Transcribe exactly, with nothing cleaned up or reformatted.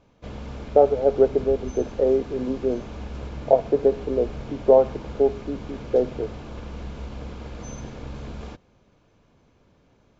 Some have recommended that A. elegans architecturalist be granted full species status.